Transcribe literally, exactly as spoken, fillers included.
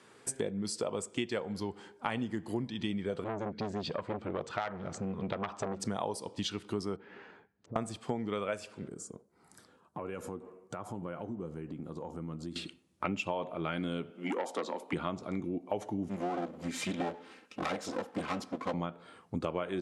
werden müsste, aber es geht ja um so einige Grundideen, die da drin sind, die sich auf jeden Fall übertragen lassen und da macht es dann nichts mehr aus, ob die Schriftgröße zwanzig Punkt oder dreißig Punkt ist. So. Aber der Erfolg davon war ja auch überwältigend, also auch wenn man sich anschaut, alleine wie oft das auf Behance aufgerufen wurde, wie viele Likes es auf Behance bekommen hat und dabei